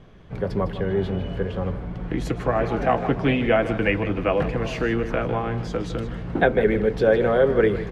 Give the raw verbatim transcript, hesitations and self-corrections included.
Got some opportunities and finished on them. Are you surprised with how quickly you guys have been able to develop chemistry with that line so soon? Uh, maybe, but uh, you know, everybody